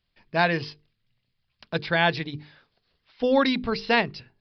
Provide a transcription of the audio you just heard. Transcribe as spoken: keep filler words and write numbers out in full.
That is a tragedy. forty percent